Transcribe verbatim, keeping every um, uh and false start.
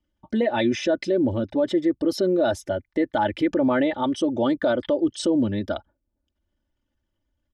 आपले आयुश्यांतले महत्वाचे जे प्रसंग आसतात ते तारखेप्रमाणें आमचो गोंयकार तो उत्सव मनयता.